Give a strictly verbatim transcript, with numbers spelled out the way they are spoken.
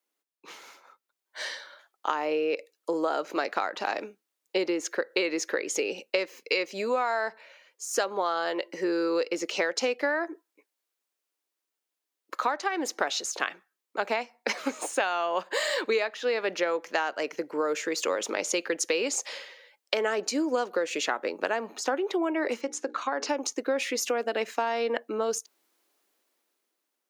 I love my car time. It is cr- it is crazy. If if you are someone who is a caretaker, car time is precious time. Okay. So we actually have a joke that like the grocery store is my sacred space. And I do love grocery shopping, but I'm starting to wonder if it's the car time to the grocery store that I find most